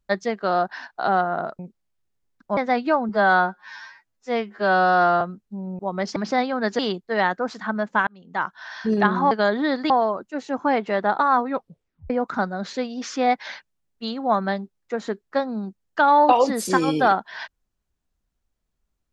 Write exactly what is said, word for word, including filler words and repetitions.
呃这个呃，我现在用的这个，嗯，我们我们现在用的这，对啊，都是他们发明的。然后嗯这个日历就是会觉得啊，用有可能是一些比我们就是更高高智商级。的